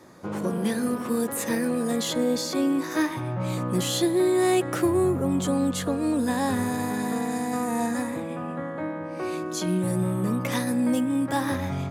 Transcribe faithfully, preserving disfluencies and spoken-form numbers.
或亮或灿烂是星海，那是爱枯荣中重来。既然能看明白，